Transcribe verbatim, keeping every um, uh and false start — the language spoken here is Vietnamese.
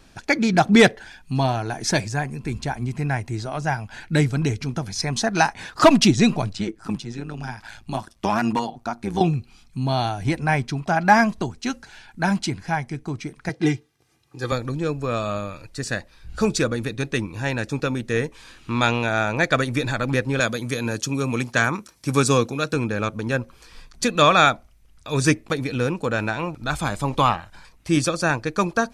cách ly đặc biệt mà lại xảy ra những tình trạng như thế này thì rõ ràng đây vấn đề chúng ta phải xem xét lại, không chỉ riêng Quảng Trị, không chỉ riêng Đông Hà mà toàn bộ các cái vùng mà hiện nay chúng ta đang tổ chức, đang triển khai cái câu chuyện cách ly. Dạ vâng, đúng như ông vừa chia sẻ, không chỉ ở bệnh viện tuyến tỉnh hay là trung tâm y tế mà ngay cả bệnh viện hạng đặc biệt như là bệnh viện Trung ương một không tám thì vừa rồi cũng đã từng để lọt bệnh nhân. Trước đó là ổ dịch bệnh viện lớn của Đà Nẵng đã phải phong tỏa thì rõ ràng cái công tác